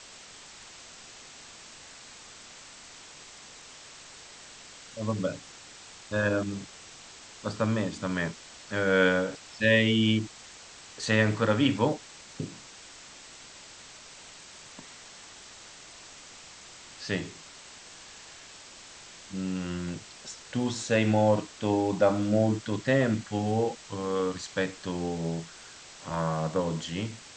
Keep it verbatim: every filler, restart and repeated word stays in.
Eh, vabbè. Ehm, ma sta a me, sta a me. Eh, sei, sei ancora vivo? Sì. Mm, tu sei morto da molto tempo, eh, rispetto ad oggi?